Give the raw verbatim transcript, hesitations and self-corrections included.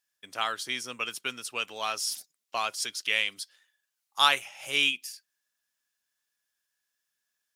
entire season, but it's been this way the last five, six games. I hate